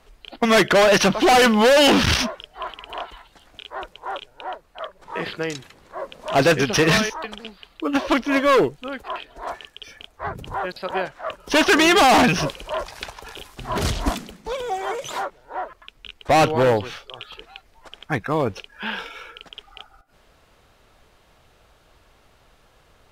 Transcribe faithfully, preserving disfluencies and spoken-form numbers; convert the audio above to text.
Oh my god, it's a flying wolf! Echt, nee. I left it. Where the fuck did it go? Look! It's up there. Sister Demons! Bad wolf. Oh shit. My god.